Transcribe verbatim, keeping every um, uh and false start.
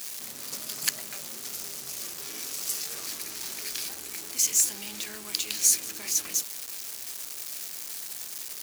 This is the manger where Jesus Christ was